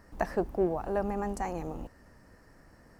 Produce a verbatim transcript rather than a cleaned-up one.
แต่คือกูอะเริ่มไม่มั่นใจไงมึง